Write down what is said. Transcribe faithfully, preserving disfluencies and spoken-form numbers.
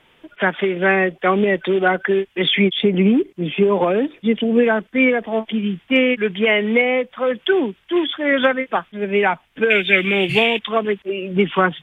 Ça fait vingt ans bientôt là que je suis chez lui. Je suis heureuse. J'ai trouvé la paix, la tranquillité, le bien-être, tout. Tout ce que j'avais pas. J'avais la peur, j'avais mon ventre. Avec... Des fois,